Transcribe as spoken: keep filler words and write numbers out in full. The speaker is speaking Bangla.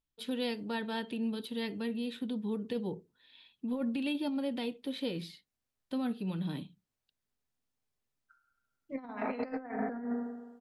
বছরে একবার বা তিন বছরে একবার গিয়ে শুধু ভোট দেব? ভোট দিলেই কি আমাদের দায়িত্ব শেষ? তোমার কি মনে হয়? না, এটা একদম